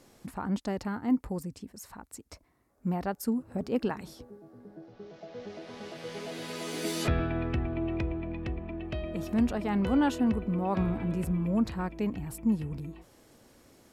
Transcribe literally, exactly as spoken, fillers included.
Veranstalter ein positives Fazit. Mehr dazu hört ihr gleich. Ich wünsche euch einen wunderschönen guten Morgen an diesem Montag, den ersten Juli.